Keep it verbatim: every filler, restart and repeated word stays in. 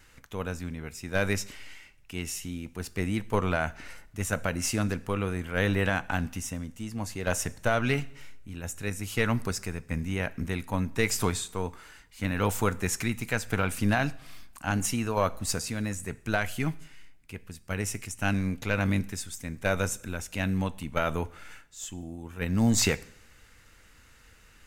rectoras de universidades que si pues pedir por la desaparición del pueblo de Israel era antisemitismo, si era aceptable, y las tres dijeron pues que dependía del contexto. Esto generó fuertes críticas, pero al final han sido acusaciones de plagio que pues parece que están claramente sustentadas, las que han motivado su renuncia.